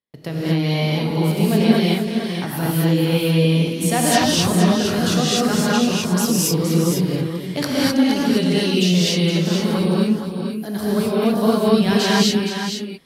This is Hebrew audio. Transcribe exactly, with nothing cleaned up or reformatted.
אתם עובדים עליהם, אבל צד השכונות החדשות יש כמה שאנחנו מסוגלות. איך באמת מתגלגלים שאנחנו רואים, אנחנו רואים עוד ועוד בנייה